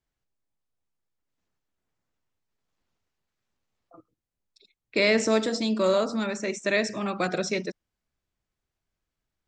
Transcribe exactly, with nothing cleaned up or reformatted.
Que es ocho cinco dos nueve seis tres uno cuatro siete.